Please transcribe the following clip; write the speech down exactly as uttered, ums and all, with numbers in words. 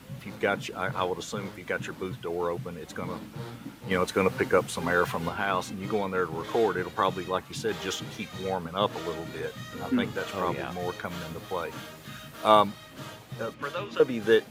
if you've got, I, I would assume if you've got your booth door open, it's gonna, you know, it's gonna pick up some air from the house, and you go in there to record, it'll probably, like you said, just keep warming up a little bit. And I think that's probably oh, yeah. more coming into play. Um, uh, for those of you that